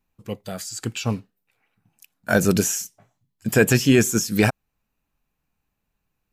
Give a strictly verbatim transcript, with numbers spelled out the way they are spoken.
Block darfst. Das gibt schon. Also das tatsächlich ist es, wir